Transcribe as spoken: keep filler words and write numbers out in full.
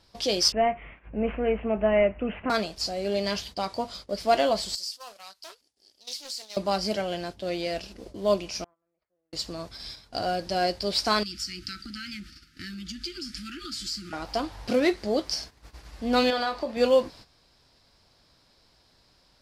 Ok, sve, mislili smo da je tu stanica ili nešto tako, otvorila su se sva vrata, nismo se ni obazirali na to jer logično mislili smo uh, da je to stanica i tako dalje. E, međutim, zatvorila su se vrata, prvi put nam je onako bilo